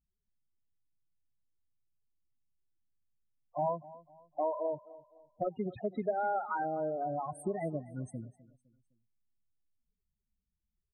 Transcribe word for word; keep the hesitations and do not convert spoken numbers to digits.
اه اه اه فانت بتحطي بقى ع- عصير عنب مثلا.